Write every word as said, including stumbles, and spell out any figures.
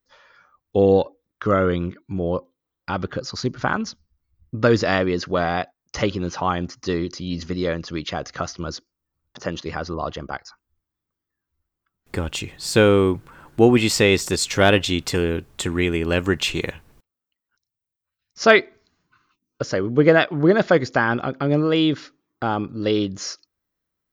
or growing more advocates or superfans. Those areas where taking the time to do to use video and to reach out to customers potentially has a large impact. Got you. So what would you say is the strategy to to really leverage here? So let's say we're gonna we're gonna focus down. I'm, I'm gonna leave um, leads